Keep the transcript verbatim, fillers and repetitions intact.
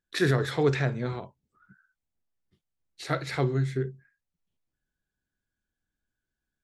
至少超过泰坦尼克号，差差不多是